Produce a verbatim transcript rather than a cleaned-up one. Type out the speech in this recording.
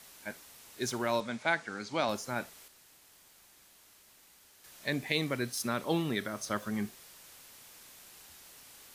That is a relevant factor as well. It's not... And pain, but it's not only about suffering and